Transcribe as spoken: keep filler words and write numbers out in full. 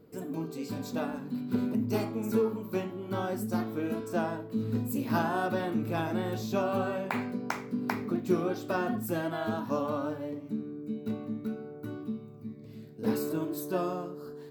Sind mutig und stark, entdecken, suchen, finden Neues Tag für Tag. Sie haben keine Scheu, Kulturspatzen Ahoi. Lasst uns doch